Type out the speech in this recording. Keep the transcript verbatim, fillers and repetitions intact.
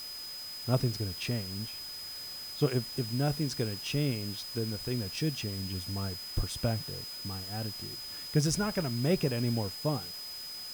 Nothing's going to change. So if, if nothing's going to change, then the thing that should change is my perspective, my attitude. Because it's not going to make it any more fun.